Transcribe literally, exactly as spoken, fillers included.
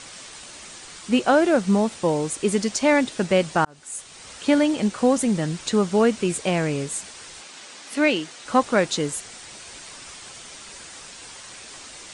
The odor of mothballs is a deterrent for bed bugs, killing and causing them to avoid these areas. three. Cockroaches.